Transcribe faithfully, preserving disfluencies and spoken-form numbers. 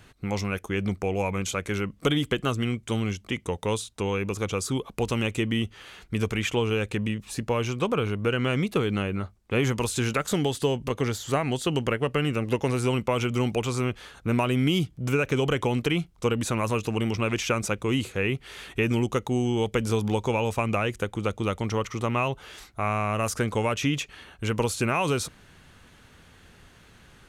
možno nejakú jednu polu alebo niečo také, že prvých pätnásť minút tomu, že ty kokos, to je iba času a potom keby mi to prišlo, že keby si povedal, že dobre, že bereme aj my to jedna jedna. Hej, že proste, že tak som bol z toho, akože sám od seba prekvapený, tam dokonca si dovolím povedať, že v druhom počase sme mali my dve také dobré kontry, ktoré by som nazval, že to boli možno najväčšie šance ako ich, hej. Jednu Lukaku opäť zblokovalo Van Dijk, takú, takú zakončovačku tam mal a raz ten Kovačič, že proste naozaj